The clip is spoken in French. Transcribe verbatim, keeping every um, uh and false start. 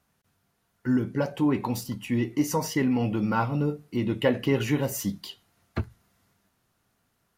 Le plateau est constitué essentiellement de marnes et de calcaire jurassique.